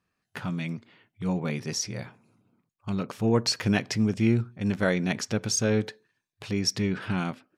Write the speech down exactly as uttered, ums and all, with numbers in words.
coming your way this year. I look forward to connecting with you in the very next episode. Please do have